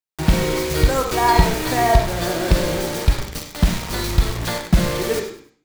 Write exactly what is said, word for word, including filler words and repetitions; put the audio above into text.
Look like a feather.